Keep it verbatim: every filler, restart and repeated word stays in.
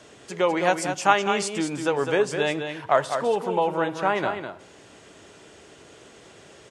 ago, we had some Chinese students that were visiting our school from over in China.